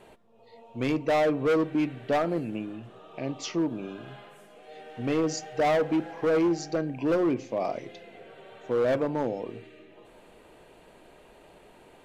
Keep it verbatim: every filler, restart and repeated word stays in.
May thy will be done in me and through me. Mayst thou be praised and glorified forevermore.